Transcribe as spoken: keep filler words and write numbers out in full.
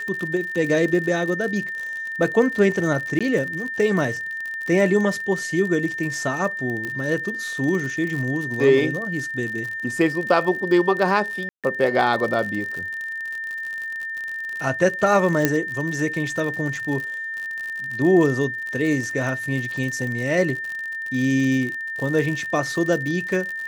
tipo, tu pegar e beber água da bica. Mas quando tu entra na trilha, não tem mais. Tem ali umas pocilgas ali que tem sapo, mas é tudo sujo, cheio de musgo. Eu não arrisco beber. E vocês não estavam com nenhuma garrafinha pra pegar a água da bica? Até tava, mas aí, vamos dizer que a gente tava com, tipo, duas ou três garrafinhas de quinhentos mililitros e quando a gente passou da bica,